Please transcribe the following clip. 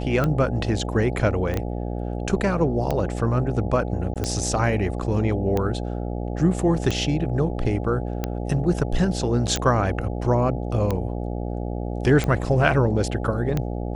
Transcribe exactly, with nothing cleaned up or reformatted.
He unbuttoned his gray cutaway, took out a wallet from under the button of the Society of Colonial Wars, drew forth a sheet of notepaper, and with a pencil inscribed a broad O. "There's my collateral, Mister Cargan."